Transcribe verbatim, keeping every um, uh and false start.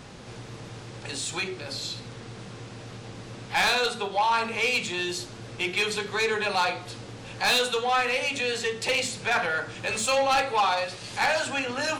is sweetness. As the wine ages, it gives a greater delight. As the wine ages, it tastes better. And so likewise, as we live